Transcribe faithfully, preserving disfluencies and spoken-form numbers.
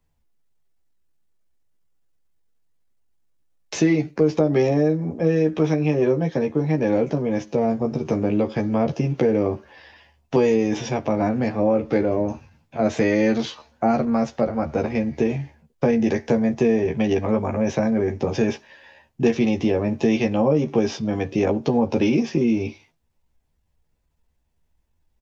Sí, pues también, eh, pues a ingenieros mecánicos en general también estaban contratando en Lockheed Martin, pero pues, o sea, pagan mejor, pero hacer armas para matar gente, o sea, indirectamente me llenó la mano de sangre, entonces definitivamente dije no y pues me metí a automotriz y